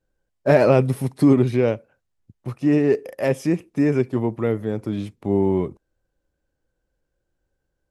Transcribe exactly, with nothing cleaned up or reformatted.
É, lá do futuro já. Porque é certeza que eu vou pra um evento de, tipo.